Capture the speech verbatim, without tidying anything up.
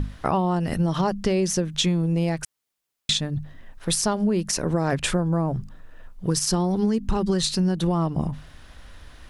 On in the hot days of June, the explanation, for some weeks arrived from Rome, was solemnly published in the Duomo.